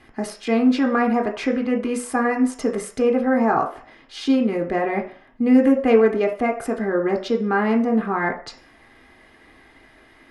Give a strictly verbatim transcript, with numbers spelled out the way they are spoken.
A stranger might have attributed these signs to the state of her health. She knew better, knew that they were the effects of her wretched mind and heart.